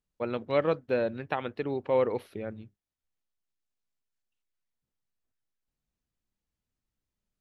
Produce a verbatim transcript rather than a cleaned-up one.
ولا مجرد ان انت عملت له باور اوف يعني؟